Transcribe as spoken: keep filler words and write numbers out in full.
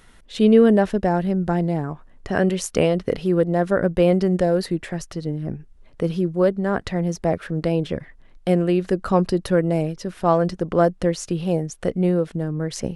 She knew enough about him by now to understand that he would never abandon those who trusted in him, that he would not turn his back from danger, and leave the Comte de Tournay to fall into the bloodthirsty hands that knew of no mercy.